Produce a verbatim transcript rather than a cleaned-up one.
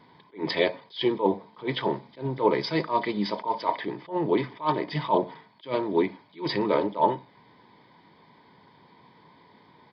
並且宣布佢從印度尼西亞嘅二十國集團峰會返嚟之後，將會邀請兩黨